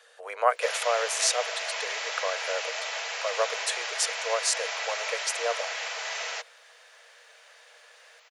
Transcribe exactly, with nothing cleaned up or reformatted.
We might get fire as the savages do, replied Herbert, by rubbing two bits of dry stick one against the other.